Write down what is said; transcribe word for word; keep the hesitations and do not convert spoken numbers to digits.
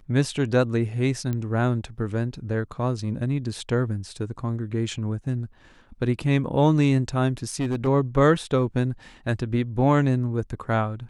Mister Dudley hastened round to prevent their causing any disturbance to the congregation within, but he came only in time to see the door burst open and to be borne in with the crowd.